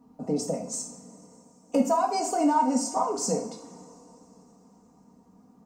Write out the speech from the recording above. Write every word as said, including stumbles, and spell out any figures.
these things. It's obviously not his strong suit.